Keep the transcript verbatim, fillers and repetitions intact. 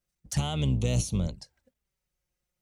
time investment